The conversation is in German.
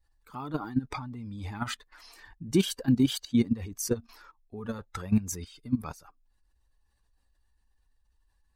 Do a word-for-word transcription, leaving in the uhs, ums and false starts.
gerade eine Pandemie herrscht, dicht an dicht hier in der Hitze oder drängen sich im Wasser.